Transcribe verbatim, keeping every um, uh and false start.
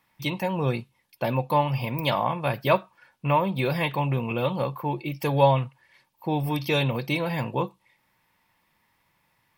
chín tháng mười, tại một con hẻm nhỏ và dốc nối giữa hai con đường lớn ở khu Itaewon, khu vui chơi nổi tiếng ở Hàn Quốc.